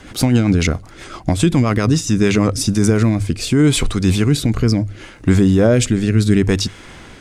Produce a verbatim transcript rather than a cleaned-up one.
sanguin déjà. Ensuite, on va regarder si des, agents, si des agents infectieux, surtout des virus, sont présents. Le V I H, le virus de l'hépatite